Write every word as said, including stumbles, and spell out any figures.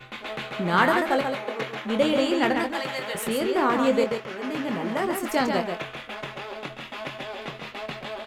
நாடக கலை இடையிடையே நடன கலைஞர்கள் சேர்ந்து ஆடியது குழந்தைங்க நல்லா ரசிச்சாங்க.